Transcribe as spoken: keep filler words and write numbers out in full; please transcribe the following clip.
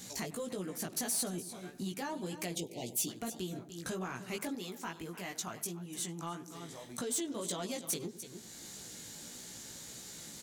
提高到六十七歲，而家會繼續維持不變。佢話喺今年發表嘅財政預算案，佢宣布咗一整